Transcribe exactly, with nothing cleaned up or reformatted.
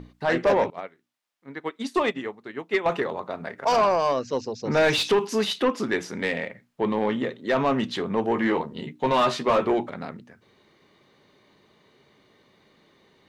タイパワーはある。で、これ、急いで読むと余計わけがわかんないから。ああ、そうそうそうそう。一つ一つですね、このや山道を登るように、この足場はどうかな、みたいな。